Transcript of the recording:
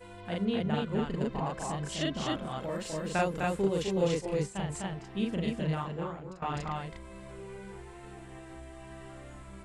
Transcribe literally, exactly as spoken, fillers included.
I need not go to the box and should not, of course, without the foolish boy's consent, even if not were untied.